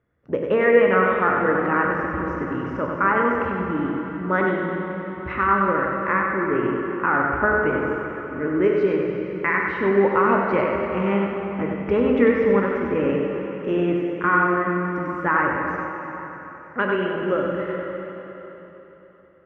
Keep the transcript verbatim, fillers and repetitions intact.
the area in our heart where God is supposed to be. So idols can be money, power, accolades, our purpose, religion, actual objects, and a dangerous one of today is our desires. I mean, look,